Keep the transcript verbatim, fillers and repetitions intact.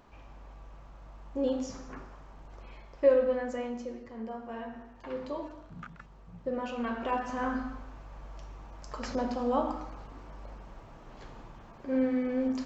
Nic. Twoje ulubione zajęcie weekendowe, YouTube, wymarzona praca, kosmetolog. Mm,